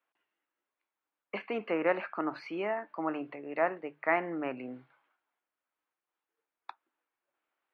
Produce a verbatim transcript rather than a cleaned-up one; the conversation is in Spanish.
Esta integral es conocida como la integral de Cahen-Mellin.